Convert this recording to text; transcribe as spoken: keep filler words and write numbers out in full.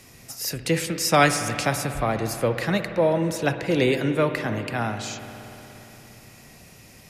So different sizes are classified as volcanic bombs, lapilli and volcanic ash.